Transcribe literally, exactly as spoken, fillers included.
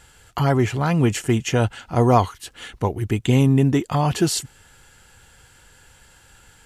Irish language feature Aracht, but we begin in the artist's